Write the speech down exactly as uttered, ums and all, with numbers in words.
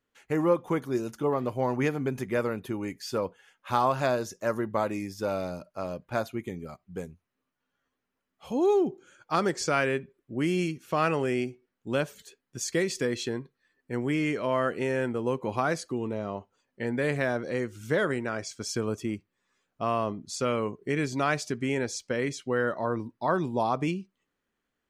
Hey, real quickly, let's go around the horn. We haven't been together in two weeks, so how has everybody's uh, uh, past weekend got, been? Oh, I'm excited. We finally left the skate station, and we are in the local high school now, and they have a very nice facility. Um, so it is nice to be in a space where our our lobby